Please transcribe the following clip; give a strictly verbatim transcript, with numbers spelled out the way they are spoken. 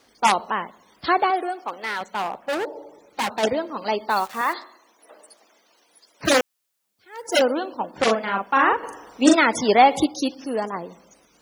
ต่อไปถ้าได้เรื่องของ now ต่อปุ๊บต่อไปเรื่องของอะไรต่อคะถ้าเจอเรื่องของ pronoun ปั๊บวินาทีแรกที่คิดคืออะไร